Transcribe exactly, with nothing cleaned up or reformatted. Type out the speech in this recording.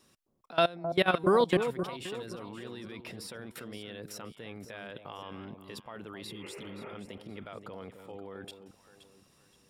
Um, yeah, rural gentrification is a really big concern for me, and it's something that um, is part of the research that I'm, I'm thinking about going forward.